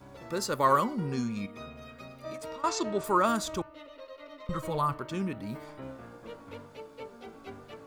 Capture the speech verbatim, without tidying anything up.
purpose of our own new year, it's possible for us to wonderful opportunity